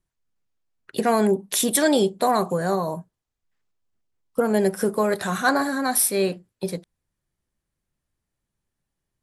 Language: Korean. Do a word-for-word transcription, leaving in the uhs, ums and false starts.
이런 기준이 있더라고요. 그러면은 그걸 다 하나하나씩 이제